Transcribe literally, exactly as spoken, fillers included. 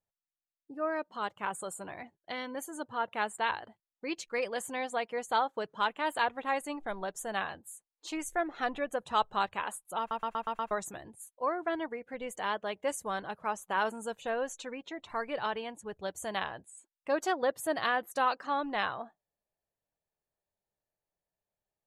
You're a podcast listener, and this is a podcast ad. Reach great listeners like yourself with podcast advertising from Libsyn Ads. Choose from hundreds of top podcasts, off, off, off, off, endorsements, or run a reproduced ad like this one across thousands of shows to reach your target audience with Libsyn Ads. Go to libsyn ads dot com now.